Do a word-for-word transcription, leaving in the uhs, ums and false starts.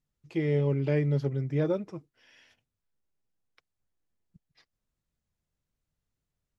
que online no se aprendía tanto.